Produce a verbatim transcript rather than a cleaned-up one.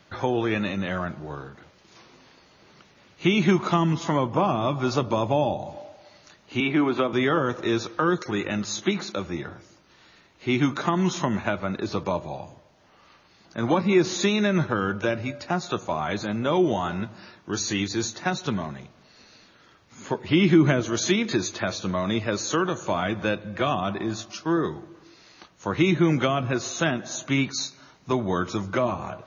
holy and inerrant word. He who comes from above is above all. He who is of the earth is earthly and speaks of the earth. He who comes from heaven is above all. And what he has seen and heard, that he testifies, and no one receives his testimony. For he who has received his testimony has certified that God is true. For he whom God has sent speaks the words of God.